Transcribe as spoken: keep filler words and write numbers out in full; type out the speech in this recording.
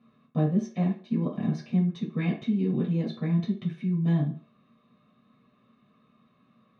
By this act you will ask him to grant to you what he has granted to few men.